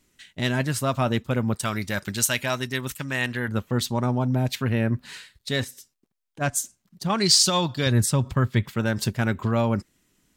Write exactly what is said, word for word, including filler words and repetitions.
And I just love how they put him with Tony Depp, and just like how they did with Commander, the first one-on-one match for him. Just that's Tony's so good and so perfect for them to kind of grow and